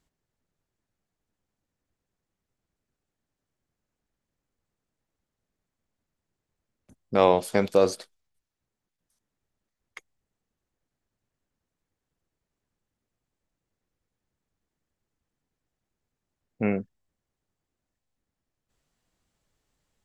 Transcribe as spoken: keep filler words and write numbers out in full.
اه، فهمت قصدي. مم.